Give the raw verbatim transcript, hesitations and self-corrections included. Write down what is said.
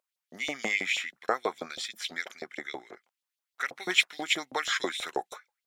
не имеющий права выносить смертные приговоры. Карпович получил большой срок